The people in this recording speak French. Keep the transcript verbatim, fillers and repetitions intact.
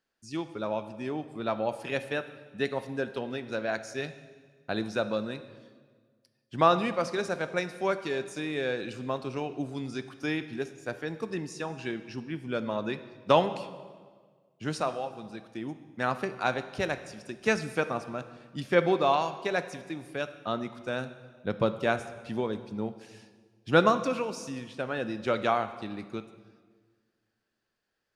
Vous pouvez l'avoir vidéo, vous pouvez l'avoir frais fait. Dès qu'on finit de le tourner, vous avez accès. Allez vous abonner. Je m'ennuie parce que là, ça fait plein de fois que, tu sais, euh, je vous demande toujours où vous nous écoutez. Puis là, ça fait une couple d'émissions que j'oublie de vous le demander. Donc, je veux savoir, vous nous écoutez où. Mais en fait, avec quelle activité? Qu'est-ce que vous faites en ce moment? Il fait beau dehors. Quelle activité vous faites en écoutant le podcast Pivot avec Pinot? Je me demande toujours si, justement, il y a des joggeurs qui l'écoutent.